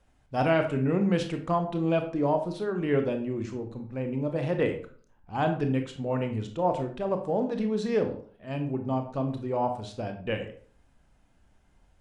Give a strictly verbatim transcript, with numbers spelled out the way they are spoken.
That afternoon, Mister Compton left the office earlier than usual, complaining of a headache, and the next morning his daughter telephoned that he was ill and would not come to the office that day.